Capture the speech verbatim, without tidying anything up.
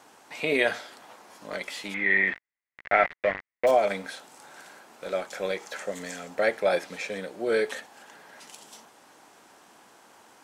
here I actually use cast iron filings that I collect from our brake lathe machine at work.